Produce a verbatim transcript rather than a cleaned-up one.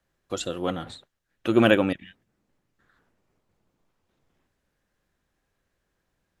Cosas buenas. ¿Tú qué me recomiendas?